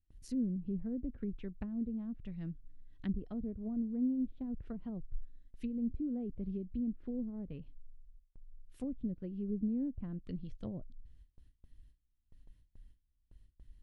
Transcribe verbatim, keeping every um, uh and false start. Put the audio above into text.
Soon he heard the creature bounding after him, and he uttered one ringing shout for help, feeling too late that he had been foolhardy. Fortunately, he was nearer camp than he thought.